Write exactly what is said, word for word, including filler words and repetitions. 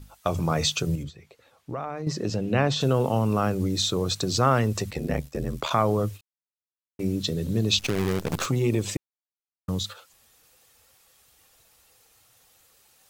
of Maestro Music. Rise is a national online resource designed to connect and empower and administrative and creative professionals